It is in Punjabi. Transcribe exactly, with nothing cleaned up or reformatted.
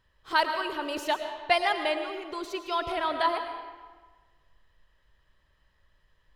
ਹਰ ਕੋਈ ਹਮੇਸ਼ਾ ਪਹਿਲਾਂ ਮੈਨੂੰ ਹੀ ਦੋਸ਼ੀ ਕਿਉਂ ਠਹਿਰਾਉਂਦਾ ਹੈ?